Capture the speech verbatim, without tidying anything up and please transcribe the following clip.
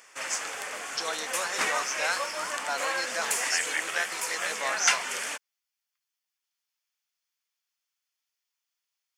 جایگاه یازده برای ده و بیست و دو دقیقه به بارسا.